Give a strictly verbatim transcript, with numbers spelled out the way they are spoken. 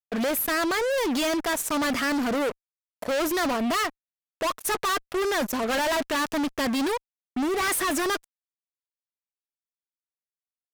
सामान्य ज्ञानका समाधानहरू खोज्न भन्दा पक्षपातपूर्ण झगडालाई प्राथमिकता दिनु निराशाजनक